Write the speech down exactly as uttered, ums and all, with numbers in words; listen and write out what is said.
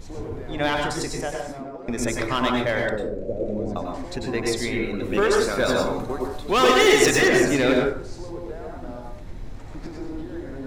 you know, after successfully this iconic character um, to the big screen in the first film. Well, it is, it is, you know.